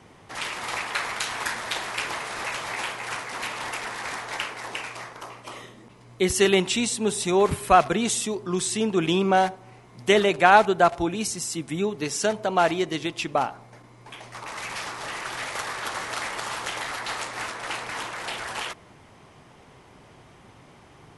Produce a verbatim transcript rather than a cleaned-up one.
Excelentíssimo senhor Fabrício Lucindo Lima, delegado da Polícia Civil de Santa Maria de Jetibá.